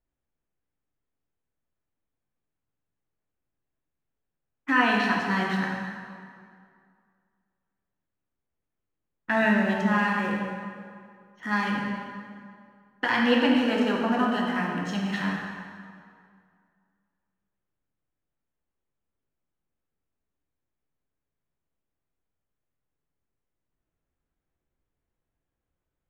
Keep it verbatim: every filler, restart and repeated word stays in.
ใช่ค่ะใช่ค่ะเออใช่ใช่แต่อันนี้เป็นเทเลเซลก็ไม่ต้องเดินทางนี่ใช่ไหมคะ